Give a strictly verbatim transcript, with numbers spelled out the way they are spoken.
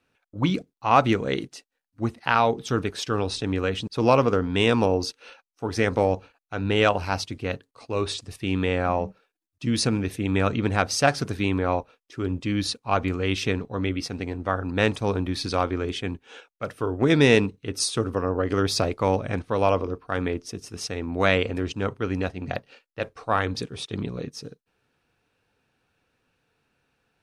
We ovulate without sort of external stimulation. So a lot of other mammals, for example, a male has to get close to the female, do something to the female, even have sex with the female to induce ovulation, or maybe something environmental induces ovulation. But for women, it's sort of on a regular cycle. And for a lot of other primates, it's the same way. And there's no really nothing that that primes it or stimulates it.